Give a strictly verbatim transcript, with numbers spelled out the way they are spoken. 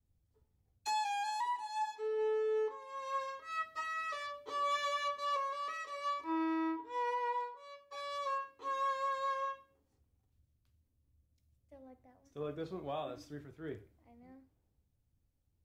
Still like that one. Still like this one? Wow, that's three for three. I know.